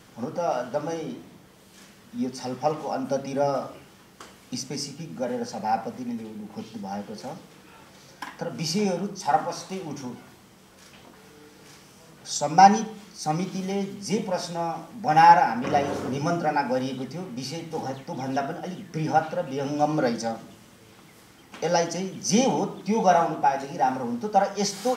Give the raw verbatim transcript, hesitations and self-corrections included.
हुन त एकदमै यो छलफलको अन्ततिर स्पेसिफिक गरेर सभापतिले ल्याउनु खोज्नु भएको छ, तर विषयहरू छरपष्टै उठ्यो। सम्मानित समितिले जे प्रश्न बनाएर हामीलाई निमन्त्रणा गरिएको थियो विषय त्यो त्योभन्दा पनि अलिक बृहत र विहङ्गम रहेछ। यसलाई चाहिँ जे हो त्यो गराउनु पाएदेखि राम्रो हुन्थ्यो, तर यस्तो